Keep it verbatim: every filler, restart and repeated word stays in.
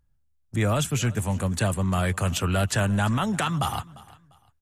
Vi har også forsøgt at få en kommentar fra Marie Consolata Namangamba.